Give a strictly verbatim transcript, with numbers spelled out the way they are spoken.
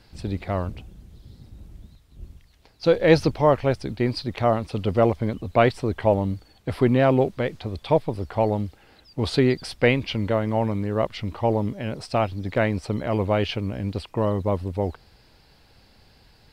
density current. So as the pyroclastic density currents are developing at the base of the column, if we now look back to the top of the column, we'll see expansion going on in the eruption column, and it's starting to gain some elevation and just grow above the volcano.